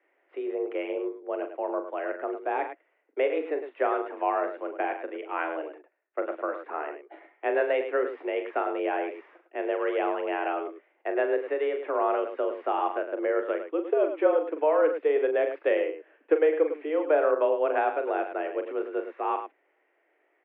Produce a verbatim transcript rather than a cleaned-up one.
season game when a former player comes back. Maybe since John Tavares went back to the island for the first time. And then they threw snakes on the ice, and they were yelling at him. And then the city of Toronto's so soft that the mayor's like, let's have John Tavares stay the next day to make him feel better about what happened last night, which was the soft